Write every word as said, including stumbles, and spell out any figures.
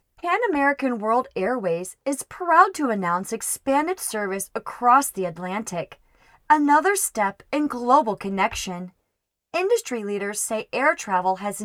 Pan American World Airways is proud to announce expanded service across the Atlantic, another step in global connection. Industry leaders say air travel has